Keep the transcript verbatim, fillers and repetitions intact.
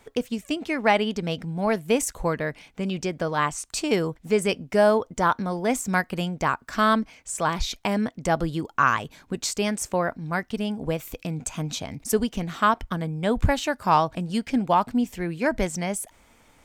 If you think you're ready to make more this quarter than you did the last two, visit go.melissmarketing.com slash MWI, which stands for Marketing with Intention. So we can hop on a no-pressure call and you can walk me through your business.